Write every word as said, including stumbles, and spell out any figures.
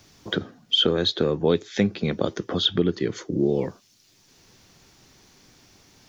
so as to avoid thinking about the possibility of war.